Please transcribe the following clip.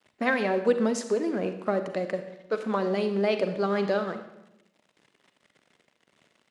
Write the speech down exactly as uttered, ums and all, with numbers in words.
"Marry, I would most willingly," cried the beggar, "but for my lame leg and blind eye."